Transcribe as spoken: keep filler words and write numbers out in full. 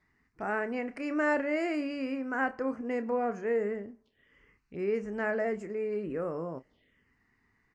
Panienki Maryi, Matuchny Boży, i znaleźli ją.